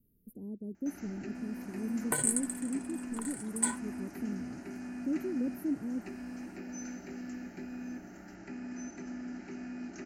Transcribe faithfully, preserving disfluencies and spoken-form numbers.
If ad like this one across thousands of shows to reach your target audience with lip sync. Go to Lip Sync Ads.